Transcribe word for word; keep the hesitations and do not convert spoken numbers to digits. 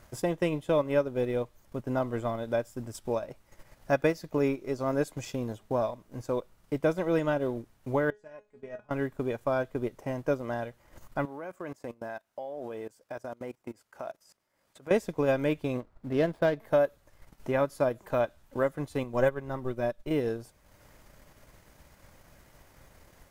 The same thing you saw in the other video with the numbers on it, that's the display. That basically is on this machine as well. And so it doesn't really matter where it's at. It could be at one hundred, could be at five, could be at ten, it doesn't matter. I'm referencing that always as I make these cuts. So basically I'm making the inside cut, the outside cut, referencing whatever number that is.